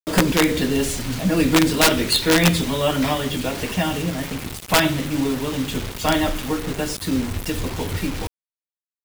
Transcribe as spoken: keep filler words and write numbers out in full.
contrary to this. I know he brings a lot of experience and a lot of knowledge about the county, and I think it's fine that you were willing to sign up to work with us two difficult people.